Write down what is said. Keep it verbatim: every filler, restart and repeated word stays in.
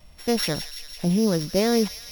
Fisher, and he was very